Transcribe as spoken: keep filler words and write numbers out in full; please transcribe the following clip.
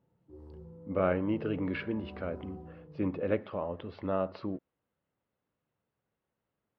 Bei niedrigen Geschwindigkeiten sind Elektroautos nahezu